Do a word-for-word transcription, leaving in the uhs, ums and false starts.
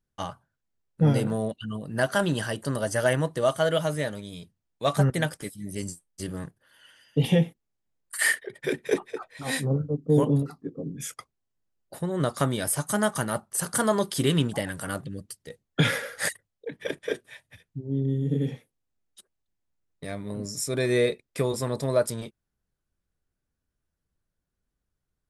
あ、で、うん。もう、あの、中身に入っとんのがじゃがいもってわかるはずやのに、分かうん。ってなくて全然自分。え、な、なんだとこ、思ってたんですか？この中身は魚かな魚の切れ身みたいなんかなって思ってて。ええ、いや、もう、それで、今日その友達に、